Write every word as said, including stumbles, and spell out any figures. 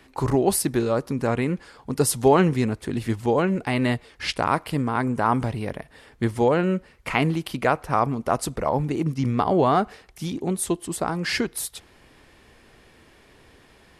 große Bedeutung darin und das wollen wir natürlich. Wir wollen eine starke Magen-Darm-Barriere. Wir wollen kein Leaky Gut haben und dazu brauchen wir eben die Mauer, die uns sozusagen schützt.